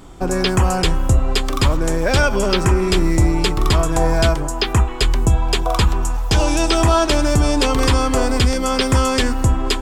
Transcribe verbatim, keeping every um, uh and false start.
Anybody, all they ever see, all they ever. So you're the one that I'm in, I'm in, I'm in, I'm in, I'm in.